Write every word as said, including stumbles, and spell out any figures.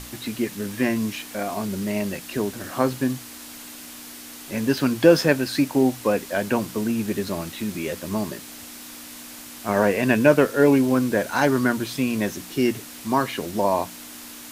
to get revenge uh, on the man that killed her husband. And this one does have a sequel, but I don't believe it is on Tubi at the moment. Alright, and another early one that I remember seeing as a kid, Martial Law.